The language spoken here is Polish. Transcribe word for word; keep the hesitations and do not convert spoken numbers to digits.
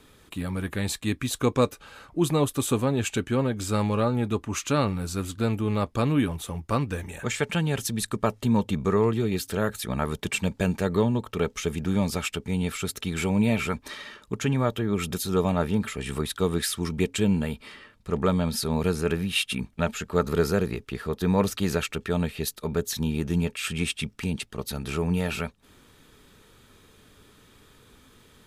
Amerykański episkopat uznał stosowanie szczepionek za moralnie dopuszczalne ze względu na panującą pandemię. Oświadczenie arcybiskupa Timothy Broglio jest reakcją na wytyczne Pentagonu, które przewidują zaszczepienie wszystkich żołnierzy. Uczyniła to już zdecydowana większość wojskowych w służbie czynnej. Problemem są rezerwiści. Na przykład w rezerwie piechoty morskiej zaszczepionych jest obecnie jedynie trzydzieści pięć procent żołnierzy.